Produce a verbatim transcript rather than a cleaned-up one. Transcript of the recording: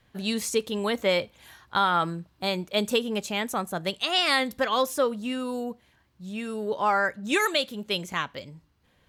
you sticking with it um, and and taking a chance on something, and but also you you are you're making things happen.